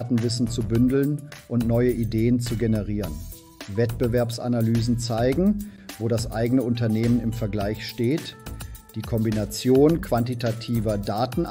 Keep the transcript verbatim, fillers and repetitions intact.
Datenwissen zu bündeln und neue Ideen zu generieren. Wettbewerbsanalysen zeigen, wo das eigene Unternehmen im Vergleich steht. Die Kombination quantitativer Daten